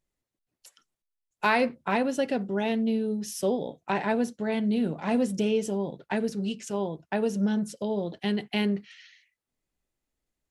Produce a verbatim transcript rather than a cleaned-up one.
I, I was like a brand new soul. I, I was brand new. I was days old. I was weeks old. I was months old. And, and